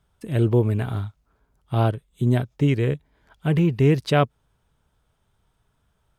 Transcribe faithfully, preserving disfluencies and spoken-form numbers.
Elbow ᱢᱮᱱᱟᱜᱼᱟ ᱟᱨ ᱤᱧᱟᱹᱜ ᱛᱤ ᱨᱮ ᱟᱹᱰᱤ ᱰᱷᱮᱨ ᱪᱟᱯ ᱾